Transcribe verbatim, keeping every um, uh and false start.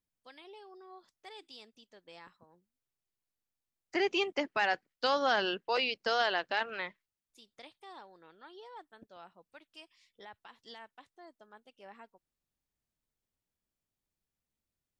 Ponele unos tres dientitos de ajo. Tres dientes para todo el pollo y toda la carne. Sí, tres cada uno. No lleva tanto ajo porque la, pas- la pasta de tomate que vas a comer